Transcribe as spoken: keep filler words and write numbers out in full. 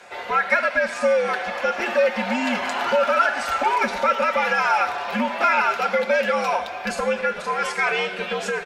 A cada pessoa que depender de mim, vou estar disposto para trabalhar, lutar, dar meu melhor, principalmente as pessoas mais carentes que eu tenho certeza.